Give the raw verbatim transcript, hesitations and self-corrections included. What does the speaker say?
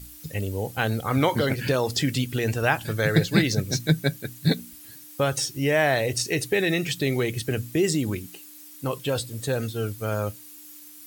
anymore. And I'm not going to delve too deeply into that for various reasons. But yeah, it's it's been an interesting week. It's been a busy week, not just in terms of uh,